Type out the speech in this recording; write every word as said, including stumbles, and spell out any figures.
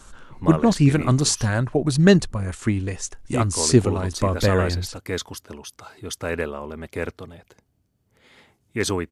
would not even understand what was meant by a free list, the uncivilized barbarians. Keskustelusta, josta edellä olemme kertoneet. Jesuit